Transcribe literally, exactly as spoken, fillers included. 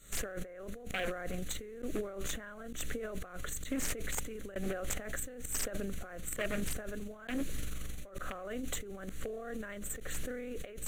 are available by writing to World Challenge, P O Box two sixty, Linville, Texas seven five seven seven one, or calling two one four, nine six three, eight